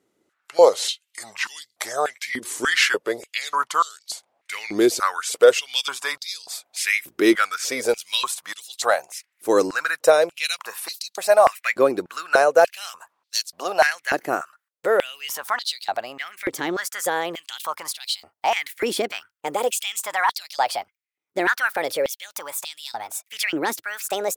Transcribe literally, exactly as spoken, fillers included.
Plus, enjoy guaranteed free shipping and returns. Don't miss our special Mother's Day deals. Save big on the season's most beautiful trends. For a limited time, get up to fifty percent off by going to Blue Nile dot com. That's Blue Nile dot com. Burrow is a furniture company known for timeless design and thoughtful construction, and free shipping, and that extends to their outdoor collection. Their outdoor furniture is built to withstand the elements, featuring rust-proof stainless